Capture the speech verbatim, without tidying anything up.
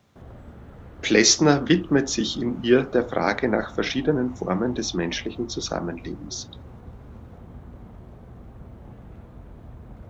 Plessner widmet sich in ihr der Frage nach verschiedenen Formen des menschlichen Zusammenlebens.